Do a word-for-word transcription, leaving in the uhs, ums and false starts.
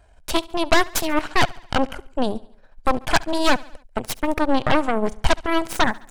Take me back to your hut and cook me, then cut me up and sprinkle me over with pepper and salt.